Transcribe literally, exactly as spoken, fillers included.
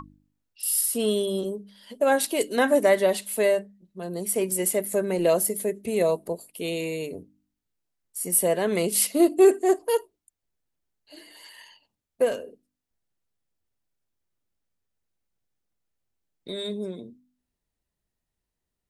Sim, eu acho que, na verdade, eu acho que foi, eu nem sei dizer se foi melhor ou se foi pior, porque, sinceramente, uhum,